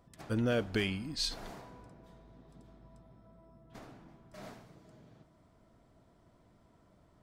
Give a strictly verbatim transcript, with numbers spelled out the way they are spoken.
And they're bees.